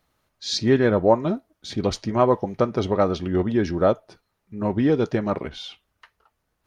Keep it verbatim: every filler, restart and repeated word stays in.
Si ella era bona, si l'estimava com tantes vegades li ho havia jurat, no havia de témer res.